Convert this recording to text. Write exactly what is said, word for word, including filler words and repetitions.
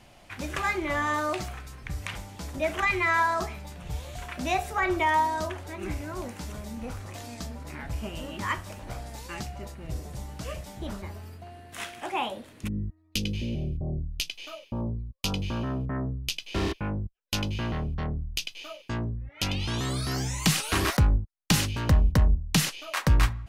This one, no. This one, no. This one, no. I don't know which one. This one. Okay. Octopus. Octopus. Okay.